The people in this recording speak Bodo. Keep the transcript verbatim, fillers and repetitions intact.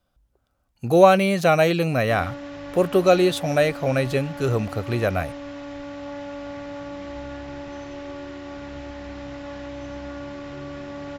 ग'वानि जानाय-लोंनाया पुर्तगाली संनाय-खावनायजों गोहोम खोख्लैजानाय।